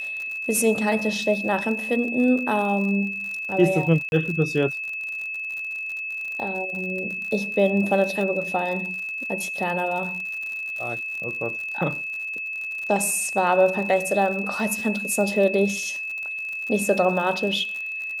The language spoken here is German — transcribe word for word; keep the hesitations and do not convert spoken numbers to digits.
Deswegen kann ich das schlecht nachempfinden. Ähm, aber Wie ist das ja, mit dem Löffel passiert? ähm, ich bin von der Treppe gefallen, als ich kleiner war. Ah, oh Gott. Das war aber im Vergleich zu deinem Kreuzbandriss natürlich nicht so dramatisch.